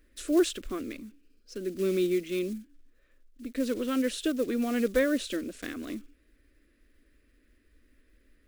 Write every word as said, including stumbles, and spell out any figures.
"It's forced upon me," said the gloomy Eugene, "because it was understood that we wanted a barrister in the family."